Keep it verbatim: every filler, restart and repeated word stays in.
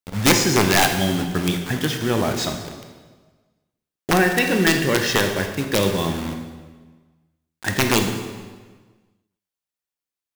this is a that moment for me. I just realized something. When I think of mentorship, I think of, um, I think of